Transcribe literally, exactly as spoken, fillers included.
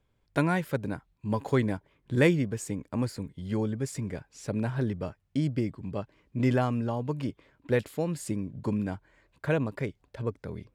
ꯇꯉꯥꯏꯐꯗꯅ, ꯃꯈꯣꯏꯅ ꯂꯩꯔꯤꯕꯁꯤꯡ ꯑꯃꯁꯨꯡ ꯌꯣꯜꯂꯤꯕꯁꯤꯡꯒ ꯁꯝꯅꯍꯜꯂꯤꯕ ꯏꯕꯦꯒꯨꯝꯕ ꯅꯤꯂꯥꯝ ꯂꯥꯎꯕꯒꯤ ꯄ꯭ꯂꯦꯠꯐꯣꯔꯝꯁꯤꯡꯒꯨꯝꯅ ꯈꯔꯃꯈꯩ ꯊꯕꯛ ꯇꯧꯏ꯫